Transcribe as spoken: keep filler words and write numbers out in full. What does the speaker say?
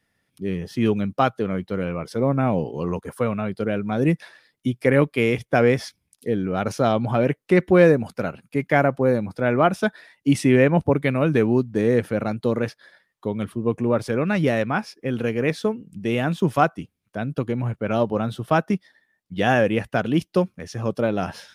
eh, sido un empate, una victoria del Barcelona o, o lo que fue una victoria del Madrid. Y creo que esta vez el Barça, vamos a ver qué puede demostrar, qué cara puede demostrar el Barça, y si vemos, ¿por qué no?, el debut de Ferran Torres con el F C Barcelona, y además el regreso de Ansu Fati, tanto que hemos esperado por Ansu Fati, ya debería estar listo. Esa es otra de las,